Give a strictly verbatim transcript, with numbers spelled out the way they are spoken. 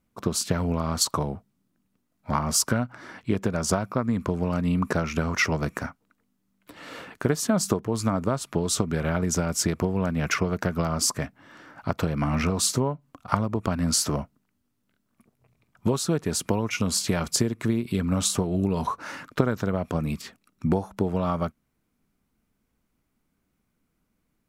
k vzťahu láskou. Láska je teda základným povolaním každého človeka. Kresťanstvo pozná dva spôsoby realizácie povolania človeka k láske, a to je manželstvo alebo panenstvo. Vo svete, spoločnosti a v cirkvi je množstvo úloh, ktoré treba plniť. Boh povoláva